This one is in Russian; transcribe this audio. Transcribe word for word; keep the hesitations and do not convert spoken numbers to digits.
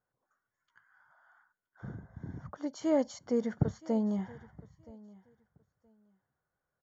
включи а четыре в пустыне